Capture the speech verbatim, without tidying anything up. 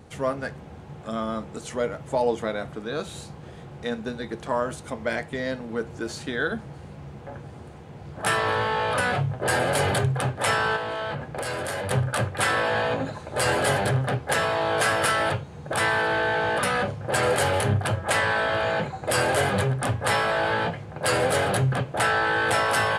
run that uh, that's right follows right after this, and then the guitars come back in with this here.